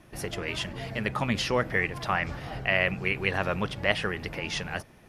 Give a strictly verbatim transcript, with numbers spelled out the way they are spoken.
situation. In the coming short period of time, um, we, we'll have a much better indication as